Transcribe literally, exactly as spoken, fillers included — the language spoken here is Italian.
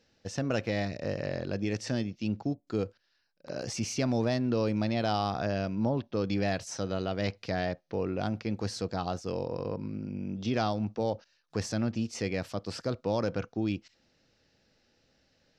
Sembra che eh, la direzione di Tim Cook eh, si stia muovendo in maniera eh, molto diversa dalla vecchia Apple, anche in questo caso. Mh, gira un po' questa notizia che ha fatto scalpore, per cui